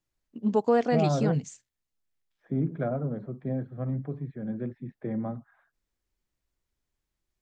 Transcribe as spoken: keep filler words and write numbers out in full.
un poco de Claro, religiones. sí, claro, eso tiene, eso son imposiciones del sistema